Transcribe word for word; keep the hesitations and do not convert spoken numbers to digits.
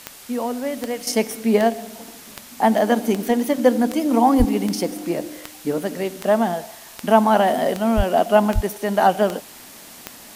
He always read Shakespeare and other things. And he said, there's nothing wrong in reading Shakespeare. He was a great drama, drama, you know, dramatist and author.